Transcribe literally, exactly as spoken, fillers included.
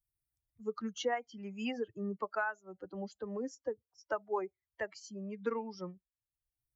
Выключай телевизор и не показывай, потому что мы с, с тобой, такси, не дружим.